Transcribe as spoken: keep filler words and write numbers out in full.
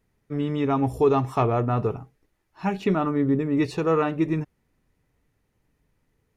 میمیرم و خودم خبر ندارم. هر کی منو میبینه میگه چرا رنگ دین